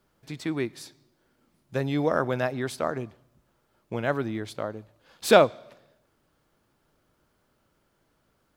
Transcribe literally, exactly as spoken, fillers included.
fifty-two weeks than you were when that year started, whenever the year started. So,